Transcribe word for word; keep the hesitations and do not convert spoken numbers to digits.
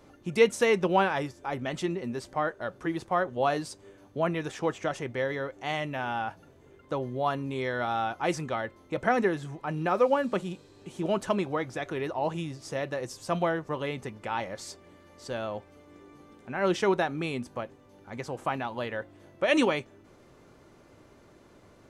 He did say the one I, I mentioned in this part, or previous part, was one near the Schwartz Drasche barrier and uh, the one near uh, Isengard. He, apparently there's another one, but he, he won't tell me where exactly it is. All he said that it's somewhere related to Gaius. So, I'm not really sure what that means, but I guess we'll find out later. But anyway,